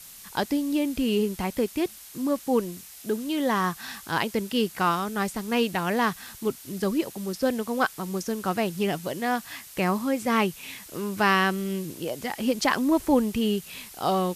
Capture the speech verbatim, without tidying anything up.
À, tuy nhiên thì hình thái thời tiết mưa phùn đúng như là à, anh Tuấn Kỳ có nói sáng nay, đó là một dấu hiệu của mùa xuân đúng không ạ? Và mùa xuân có vẻ như là vẫn uh, kéo hơi dài. Và um, hiện trạng mưa phùn thì uh,